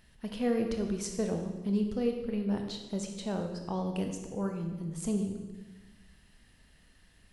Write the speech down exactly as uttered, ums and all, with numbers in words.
I carried Toby's fiddle, and he played pretty much as he chose, all against the organ and the singing.